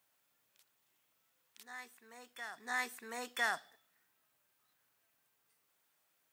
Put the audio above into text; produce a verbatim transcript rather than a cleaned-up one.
Nice makeup. Nice makeup.